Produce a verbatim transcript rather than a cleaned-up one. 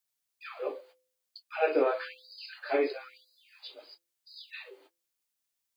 あなたは神様に立ちます。